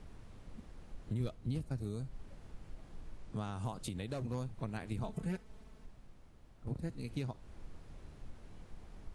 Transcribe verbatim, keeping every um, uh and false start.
nhựa nhiếc các thứ ấy. Và họ chỉ lấy đồng thôi, còn lại thì họ hút hết, hút hết những cái kia họ